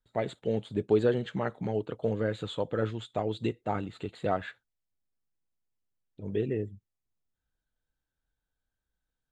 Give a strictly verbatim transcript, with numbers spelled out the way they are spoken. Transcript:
Faz pontos. Depois a gente marca uma outra conversa só para ajustar os detalhes. O que que você acha? Então, beleza.